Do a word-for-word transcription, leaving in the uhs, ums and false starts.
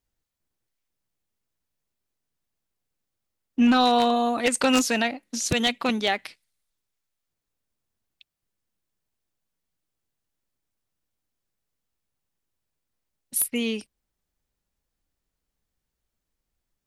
No, es cuando suena, sueña con Jack. Sí,